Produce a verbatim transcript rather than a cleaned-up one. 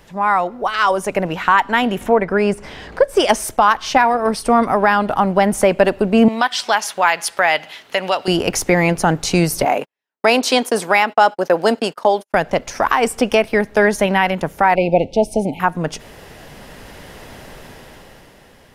Tomorrow, wow, is it going to be hot? ninety-four degrees. Could see a spot shower or storm around on Wednesday, but it would be much less widespread than what we experience on Tuesday. Rain chances ramp up with a wimpy cold front that tries to get here Thursday night into Friday, but it just doesn't have much